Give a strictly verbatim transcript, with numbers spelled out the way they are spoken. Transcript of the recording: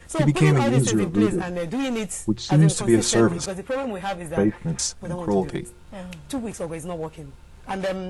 So he became a user of legal, and doing it which seems to be a service, because the problem we have is that baseness and cruelty. Yeah. Two weeks ago is not working. And um,